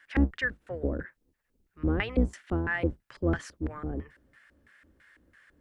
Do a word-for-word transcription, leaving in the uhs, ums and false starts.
Chapter four. Minus five plus one.